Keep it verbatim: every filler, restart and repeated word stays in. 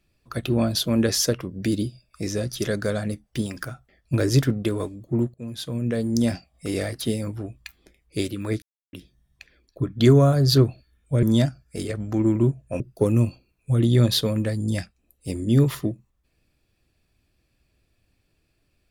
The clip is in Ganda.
wakati wa nsonda ssatu bbiri eza kiragala ne ppinka nga zitudde waggulu ku nsonda nnya eya kyenvu erimu ekimuli. Ku ddyo waazo waliyo eya bbululu, omukono waliyo nsonda nnya emmyufu.